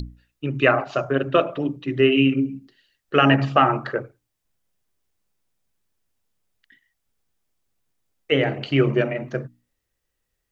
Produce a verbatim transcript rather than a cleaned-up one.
in piazza, aperto a tutti, dei Planet Funk. E anch'io ovviamente